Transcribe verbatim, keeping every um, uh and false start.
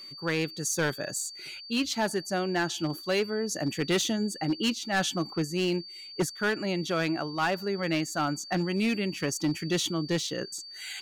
grave disservice. Each has its own national flavors and traditions, and each national cuisine is currently enjoying a lively renaissance and renewed interest in traditional dishes.